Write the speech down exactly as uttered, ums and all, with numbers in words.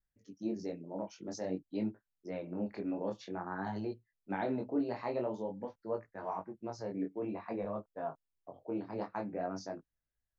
كتير، زي ان ما اروحش مثلا الجيم، زي ان ممكن ما اقعدش مع اهلي. مع ان كل حاجه لو ظبطت وقتها وعطيت مثلا لكل حاجه وقتها، او كل حاجه حاجه مثلا